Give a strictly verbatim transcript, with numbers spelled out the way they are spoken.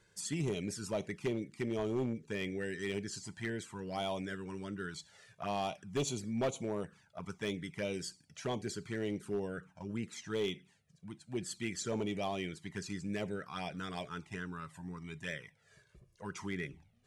see him. This is like the Kim, Kim Jong-un thing where you know, he just disappears for a while and everyone wonders. Uh, this is much more of a thing because Trump disappearing for a week straight would, would speak so many volumes because he's never uh, not out on camera for more than a day or tweeting.